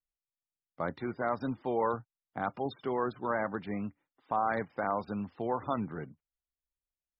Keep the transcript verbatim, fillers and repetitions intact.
By two thousand four, Apple stores were averaging five thousand four hundred.